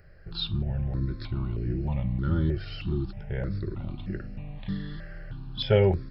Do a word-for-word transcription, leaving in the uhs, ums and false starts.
It's more and more material. You want a nice, smooth path around here. So